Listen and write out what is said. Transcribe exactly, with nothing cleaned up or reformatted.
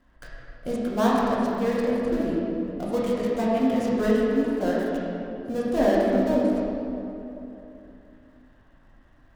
is the last of the spirit of three, of which the second is abridged from the first, and the third from both.